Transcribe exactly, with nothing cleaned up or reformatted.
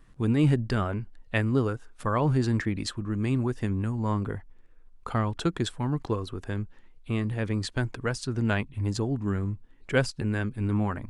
When they had done, and Lilith, for all his entreaties, would remain with him no longer, Carl took his former clothes with him, and, having spent the rest of the night in his old room, dressed in them in the morning.